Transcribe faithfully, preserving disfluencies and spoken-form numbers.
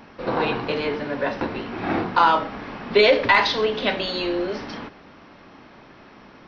the way it is in the recipe. Um, this actually can be used